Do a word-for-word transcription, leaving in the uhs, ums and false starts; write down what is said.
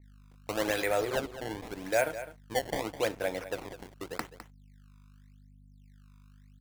Como la levadura celular, no se encuentran estas vicisitudes.